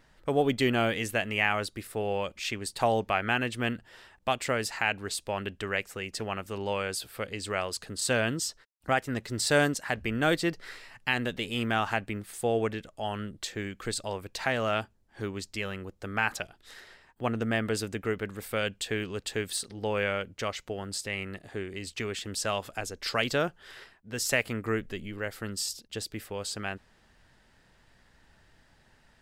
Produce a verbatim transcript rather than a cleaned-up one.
But what we do know is that in the hours before she was told by management, Buttrose had responded directly to one of the lawyers for Israel's concerns, writing the concerns had been noted and that the email had been forwarded on to Chris Oliver Taylor, who was dealing with the matter. One of the members of the group had referred to Latouf's lawyer, Josh Bornstein, who is Jewish himself, as a traitor. The second group that you referenced just before, Samantha,